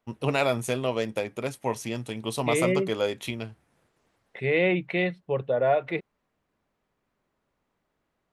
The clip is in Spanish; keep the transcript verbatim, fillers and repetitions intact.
Un arancel noventa y tres por ciento, incluso más alto ¿Qué? que la de China. ¿Qué? ¿Y qué exportará? ¿Qué